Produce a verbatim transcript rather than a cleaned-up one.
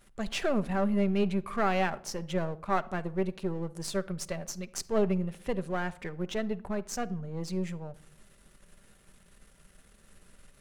"By Jove, how they made you cry out," said Joe, caught by the ridicule of the circumstance, and exploding in a fit of laughter, which ended quite suddenly, as usual.